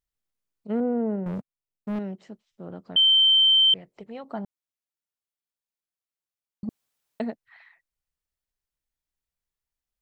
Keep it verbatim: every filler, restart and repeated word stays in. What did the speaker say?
うん。うん、ちょっとだから、やってみようかな。